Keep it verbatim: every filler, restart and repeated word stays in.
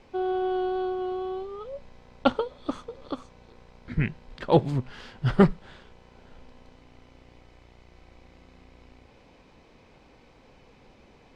Kaufen.